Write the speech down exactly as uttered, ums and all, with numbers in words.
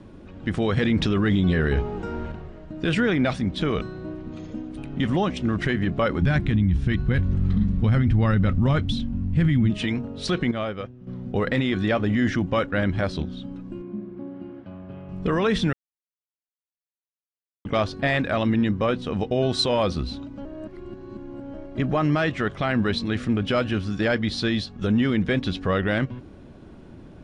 before heading to the rigging area. There's really nothing to it. You've launched and retrieved your boat without getting your feet wet or having to worry about ropes, heavy winching, slipping over, or any of the other usual boat ram hassles. The release and glass and aluminium boats of all sizes. It won major acclaim recently from the judges of the A B C's The New Inventors program